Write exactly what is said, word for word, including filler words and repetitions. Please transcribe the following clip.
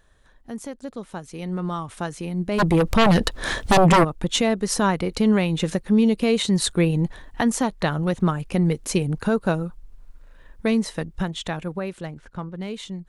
and set Little Fuzzy and Mama Fuzzy and Baby upon it, then drew up a chair beside it in range of the communication screen, and sat down with Mike and Mitzi and Coco. Rainsford punched out a wavelength combination,